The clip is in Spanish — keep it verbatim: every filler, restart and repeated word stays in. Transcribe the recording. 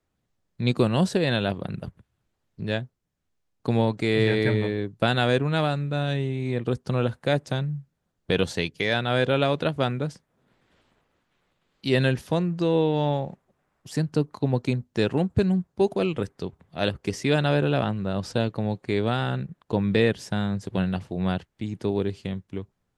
ni conocen a las bandas, ¿ya? Como Ya entiendo. que van a ver una banda y el resto no las cachan, pero se quedan a ver a las otras bandas. Y en el fondo siento como que interrumpen un poco al resto, a los que sí van a ver a la banda. O sea, como que van, conversan, se ponen a fumar pito, por ejemplo.